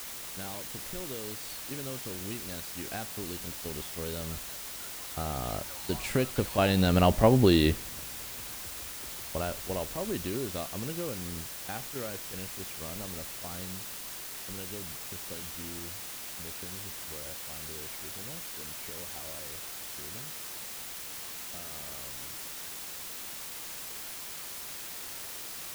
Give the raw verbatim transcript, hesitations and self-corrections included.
Now, to kill those, even though it's a weakness, you absolutely can still destroy them. Uh, the trick to fighting them, and I'll probably, what I what I'll probably do is I'll, I'm gonna go and after I finish this run, I'm gonna find, I'm gonna go just like do missions where I find the shuriken nests and show how I do them. Um,